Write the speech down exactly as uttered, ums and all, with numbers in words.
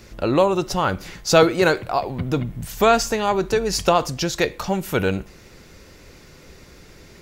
A lot of the time. So, you know, uh, the first thing I would do is start to just get confident